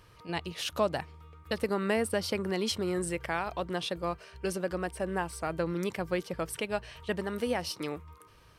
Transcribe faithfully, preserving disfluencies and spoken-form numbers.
na ich szkodę. Dlatego my zasięgnęliśmy języka od naszego luzowego mecenasa Dominika Wojciechowskiego, żeby nam wyjaśnił,